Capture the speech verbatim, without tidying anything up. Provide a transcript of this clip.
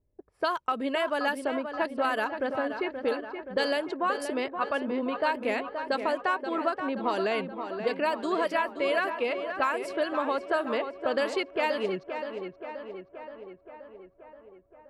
सह अभिनय वाला समीक्षक द्वारा प्रशंसित फिल्म द लंच बॉक्स में अपन भूमिका के सफलतापूर्वक निभौलनि, जकरा दू हजार तेरह के कांस फिल्म महोत्सव में प्रदर्शित कयल गेल।